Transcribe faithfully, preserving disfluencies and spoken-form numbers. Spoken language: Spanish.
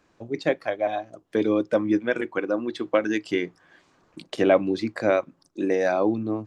mucha cagada, pero también me recuerda mucho, parce, que, que la música le da a uno